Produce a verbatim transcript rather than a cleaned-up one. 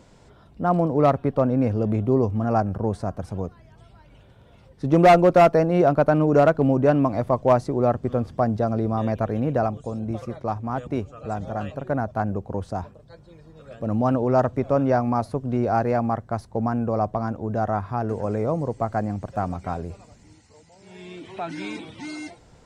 Namun ular piton ini lebih dulu menelan rusa tersebut. Sejumlah anggota T N I Angkatan Udara kemudian mengevakuasi ular piton sepanjang lima meter ini dalam kondisi telah mati lantaran terkena tanduk rusa. Penemuan ular piton yang masuk di area markas Komando Lapangan Udara Halu Oleo merupakan yang pertama kali. Pagi